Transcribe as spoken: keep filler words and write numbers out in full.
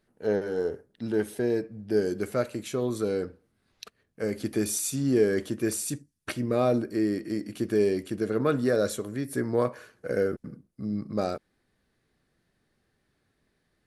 euh, le fait de, de faire quelque chose euh, euh, qui était si, euh, qui était si primal et, et- et qui était, qui était vraiment lié à la survie. Tu sais, moi, euh, ma,